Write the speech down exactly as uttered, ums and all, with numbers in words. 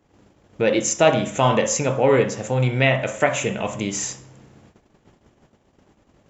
But its study found that Singaporeans have only met a fraction of this.